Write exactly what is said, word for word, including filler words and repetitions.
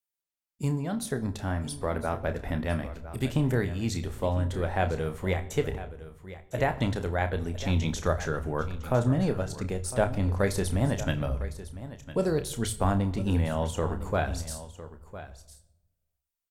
In the uncertain times brought about by the pandemic, it became very easy to fall into a habit of reactivity. Adapting to the rapidly changing structure of work caused many of us to get stuck in crisis management mode, whether it's responding to emails or requests.